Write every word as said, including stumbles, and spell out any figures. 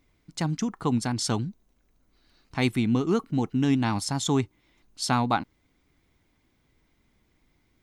chăm chút không gian sống. Thay vì mơ ước một nơi nào xa xôi, sao bạn